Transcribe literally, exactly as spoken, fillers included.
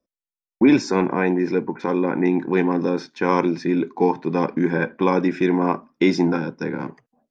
Wilson andis lõpuks alla ning võimaldas Charlesil kohtuda ühe plaadifirma esindajatega.